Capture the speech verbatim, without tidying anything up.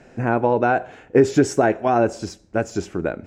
have all that. It's just like, wow, that's just that's just for them.